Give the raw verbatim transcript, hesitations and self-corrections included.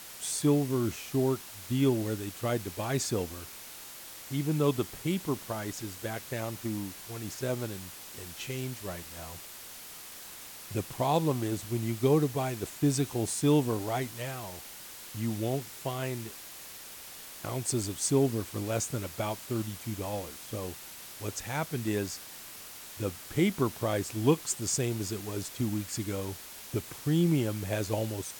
silver short deal where they tried to buy silver, even though the paper price is back down to twenty-seven and, and change right now. The problem is when you go to buy the physical silver right now, you won't find ounces of silver for less than about thirty-two dollars. So what's happened is the paper price looks the same as it was two weeks ago. The premium has almost